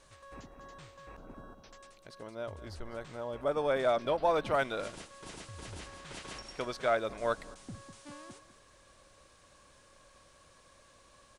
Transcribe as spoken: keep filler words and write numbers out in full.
He's coming that. He's coming back that way. By the way, um, don't bother trying to kill this guy. It doesn't work.